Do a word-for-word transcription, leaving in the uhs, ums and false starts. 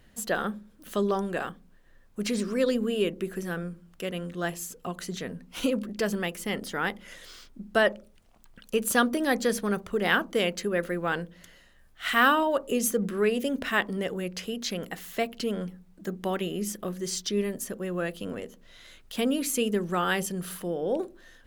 for longer, which is really weird because I'm getting less oxygen. It doesn't make sense, right? But it's something I just want to put out there to everyone. How is the breathing pattern that we're teaching affecting the bodies of the students that we're working with? Can you see the rise and fall